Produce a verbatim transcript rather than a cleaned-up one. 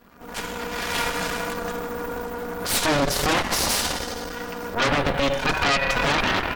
Students next, ready to be put back together.